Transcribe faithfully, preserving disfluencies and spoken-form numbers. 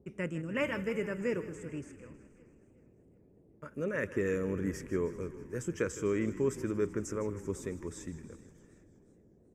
Cittadino, lei ravvede davvero questo rischio? Ma non è che è un rischio, è successo in posti dove pensavamo che fosse impossibile.